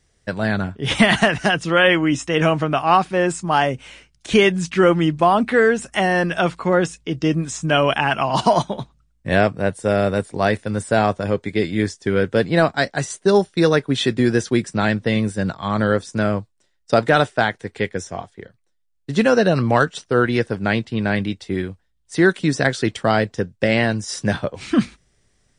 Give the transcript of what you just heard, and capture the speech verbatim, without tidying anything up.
Atlanta. Yeah, that's right. We stayed home from the office. My kids drove me bonkers. And of course, it didn't snow at all. Yeah, that's, uh, that's life in the South. I hope you get used to it. But, you know, I, I still feel like we should do this week's nine things in honor of snow. So I've got a fact to kick us off here. Did you know that on March thirtieth of nineteen ninety-two, Syracuse actually tried to ban snow?